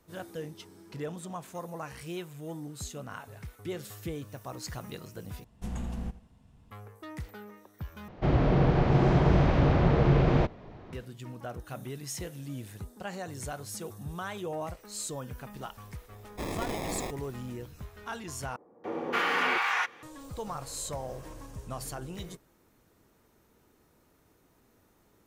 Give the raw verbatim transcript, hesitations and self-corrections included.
hidratante, criamos uma fórmula revolucionária, perfeita para os cabelos danificados. Medo de mudar o cabelo e ser livre para realizar o seu maior sonho capilar. Vale descolorir, alisar, tomar sol. Nossa linha de